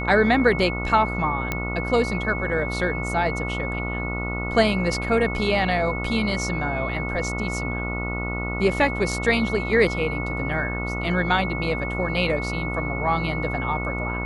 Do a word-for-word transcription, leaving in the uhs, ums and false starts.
I remember Dave Pachmann, a close interpreter of certain sides of Chopin, playing this coda piano, pianissimo, and prestissimo. The effect was strangely irritating to the nerves and reminded me of a tornado seen from the wrong end of an opera glass.